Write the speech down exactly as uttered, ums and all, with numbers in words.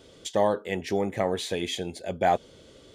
start and join conversations about